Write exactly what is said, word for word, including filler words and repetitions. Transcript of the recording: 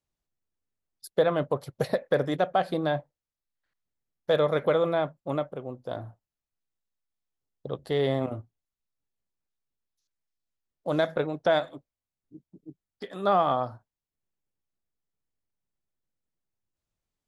Espérame, porque pe- perdí la página, pero recuerdo una, una pregunta. Creo que una pregunta, que- no,